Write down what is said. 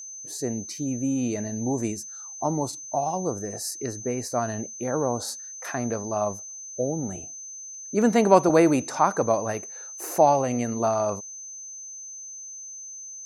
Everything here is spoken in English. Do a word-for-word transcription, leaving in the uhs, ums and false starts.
In T V and in movies, almost all of this is based on an eros kind of love only. Even think about the way we talk about like falling in love.